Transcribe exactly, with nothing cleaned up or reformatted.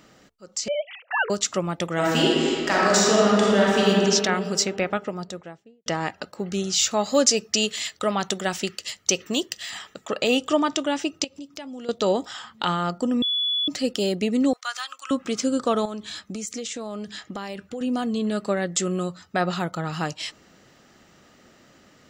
হচ্ছে কাগজ ক্রোমাটোগ্রাফি। কাগজ ক্রোমাটোগ্রাফির ইংলিশ টার্ম হচ্ছে পেপার ক্রোমাটোগ্রাফি। এটা খুবই সহজ একটি ক্রোমাটোগ্রাফিক টেকনিক। এই ক্রোমাটোগ্রাফিক টেকনিকটা মূলত কোনো থেকে বিভিন্ন উপাদানগুলো পৃথকীকরণ, বিশ্লেষণ বা এর পরিমাণ নির্ণয় করার জন্য ব্যবহার করা হয়।